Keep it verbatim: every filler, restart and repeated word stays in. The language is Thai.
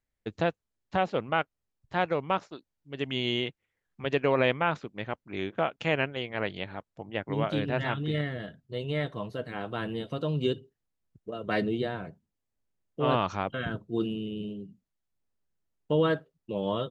ถ้าถ้าส่วนมากถ้าโดนมากสุดมันจะมีมันจะโดนอะไรมากสุดไหมครับหรือก็แค่นั้นเองอะไรอย่างเงี้ยครับผมอยากจรู้ว่าเออริงๆถ้าทำผิดแล้วเนี่ยในแง่ของสถาบันเนี่ยเขาต้องยึดว่าใบอนุญาตเพอ๋อราะว่าครับถ้าคุณเพราะว่าหมอ